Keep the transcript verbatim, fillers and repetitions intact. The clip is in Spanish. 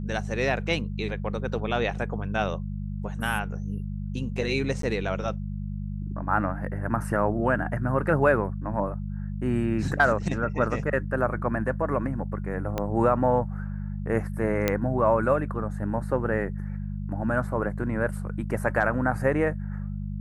de la serie de Arcane, y recuerdo que tú me la habías recomendado. Pues nada, increíble serie, la verdad. No, mano, es demasiado buena. Es mejor que el juego, no jodas. Y claro, recuerdo que te la recomendé por lo mismo, porque los dos jugamos, este, hemos jugado LOL y conocemos sobre, más o menos sobre este universo. Y que sacaran una serie